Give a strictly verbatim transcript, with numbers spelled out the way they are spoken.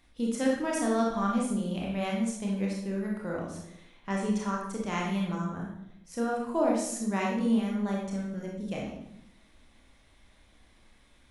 He took Marcella upon his knee and ran his fingers through her curls as he talked to Daddy and Mama. So of course Raggedy Ann liked him from the beginning.